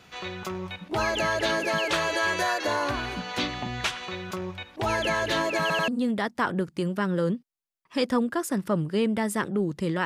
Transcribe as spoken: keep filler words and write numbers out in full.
Nhưng đã tạo được tiếng vang lớn. Hệ thống các sản phẩm game đa dạng đủ thể loại